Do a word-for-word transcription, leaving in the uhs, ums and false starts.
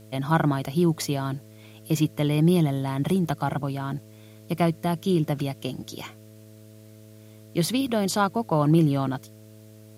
harmaita hiuksiaan, esittelee mielellään rintakarvojaan ja käyttää kiiltäviä kenkiä. Jos vihdoin saa kokoon miljoonat,